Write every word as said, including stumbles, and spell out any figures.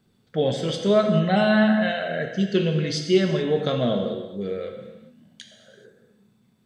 спонсорство на титульном листе моего канала в